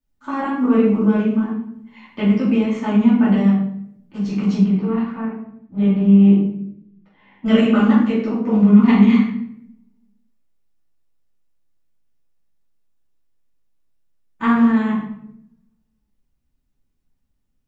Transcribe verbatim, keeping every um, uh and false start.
Sekarang dua ribu dua puluh lima. Dan itu biasanya pada keji-keji gitulah, Kak. Jadi ngeri banget gitu pembunuhannya. Ah,